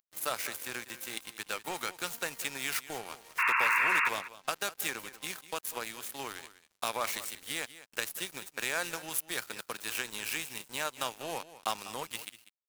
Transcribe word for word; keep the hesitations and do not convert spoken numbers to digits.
за шестерых детей и педагога Константина Яшкова, что позволит вам адаптировать их под свои условия, а вашей семье достигнуть реального успеха на протяжении жизни не одного, а многих